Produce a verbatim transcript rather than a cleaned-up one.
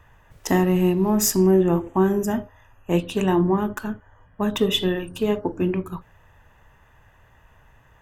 Tarehe mosi mwezi wa kwanza ya kila mwaka watu husherehekea kupinduka